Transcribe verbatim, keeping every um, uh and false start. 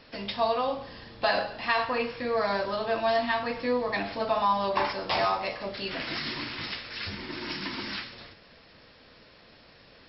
in total, but halfway through, or a little bit more than halfway through, we're going to flip them all over so they all get cooked even.